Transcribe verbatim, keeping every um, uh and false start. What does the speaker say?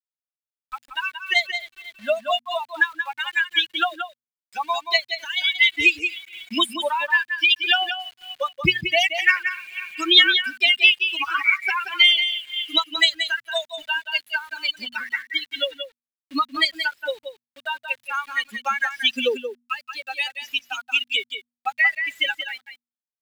लोगों को अपना बनाना सीख लो, गमों के साए में भी मुस्कुराना सीख लो, तो फिर देखना दुनिया झुकेगी तुम्हारे सामने। तुम अपने सर को खुदा के सामने झुकाना सीख लो, तुम अपने सर को खुदा के सामने झुकाना सीख लो। आज के बगैर किसी ताकीर के, बगैर किसी